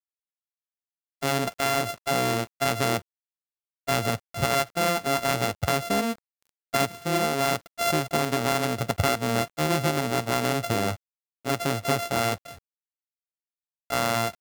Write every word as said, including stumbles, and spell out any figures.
And as a, as a, as a person, or as a person, I feel like he's going to run into the problem that any human would run into, which is just like, uh,